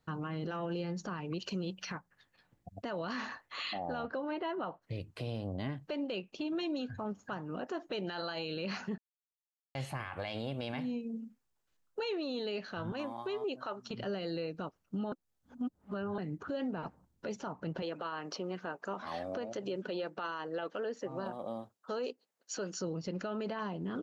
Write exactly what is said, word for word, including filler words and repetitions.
มหาลัยเราเรียนสายวิทย์คณิตค่ะแต่ว่า อ๋อ เราก็ไม่ได้แบบเด็กเก่งนะเป็นเด็กที่ไม่มีความฝันว่าจะเป็นอะไรเลย ไปศาสตร์อะไรอย่างงี้มีไหมอืมไม่มีเลยค่ะไม่อ๋อไม่มีความคิดอะไรเลยแบบมองเหมือนเพื่อนแบบไปสอบเป็นพยาบาลใช่ไหมคะก็เอาเพื่อนจะเรียนพยาบาลเราก็รู้สึกเออว่าเออ เฮ้ยส่วนสูงฉันก็ไม่ได้นะ